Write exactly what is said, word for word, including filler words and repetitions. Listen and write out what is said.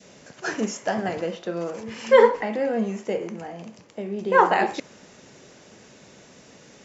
what is stun like vegetable I don't even use that in my everyday language